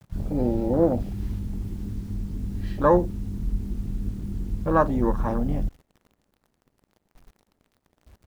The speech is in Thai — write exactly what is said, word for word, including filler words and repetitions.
โอ้โหแล้วแล้วเราจะอยู่กับใครวะเนี่ย